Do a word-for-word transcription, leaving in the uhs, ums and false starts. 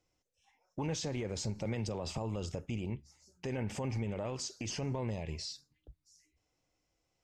Una sèrie d'assentaments a les faldes de Pirin tenen fonts minerals i són balnearis.